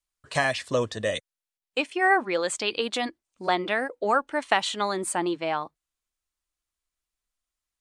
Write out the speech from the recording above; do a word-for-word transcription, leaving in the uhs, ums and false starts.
cash flow today. If you're a real estate agent, lender, or professional in Sunnyvale,